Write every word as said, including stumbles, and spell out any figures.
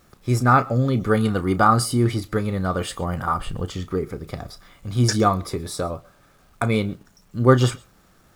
He's not only bringing the rebounds to you, he's bringing another scoring option, which is great for the Cavs. And he's young, too. So, I mean, we're just